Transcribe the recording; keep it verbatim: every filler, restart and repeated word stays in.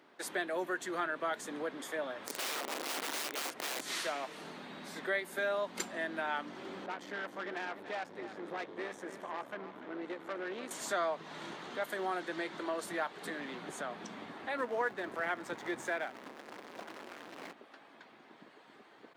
to spend over two hundred bucks in wooden fill-ins. So it's a great fill, and um, not sure if we're gonna have gas stations like this as often when we get further east. So definitely wanted to make the most of the opportunity. So and reward them for having such a good setup.